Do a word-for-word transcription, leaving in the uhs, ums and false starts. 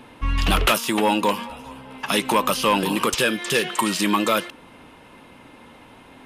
na kasi uongo haikuwa kasongo. Niko tempted kuzima ngati